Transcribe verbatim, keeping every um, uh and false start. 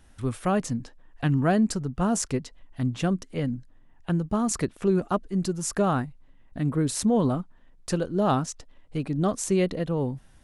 were frightened and ran to the basket and jumped in, and the basket flew up into the sky and grew smaller till at last he could not see it at all.